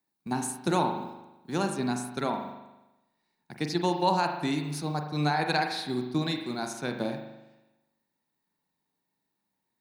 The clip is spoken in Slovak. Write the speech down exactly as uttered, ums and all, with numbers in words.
Na strom. Vylezie na strom. A keďže bol bohatý, musel mať tú najdrahšiu tuniku na sebe.